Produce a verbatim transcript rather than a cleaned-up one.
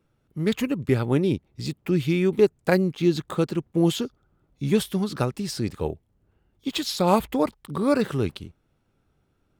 مےٚ چھنہٕ بہوانٕے ز تُہۍ ہیٚیو مےٚ تمہ چیزٕ خٲطرٕ پونٛسہٕ یس تہنٛز غلطی سۭتۍ گوٚو۔ یہ چھ صاف طور غیر اخلٲقی۔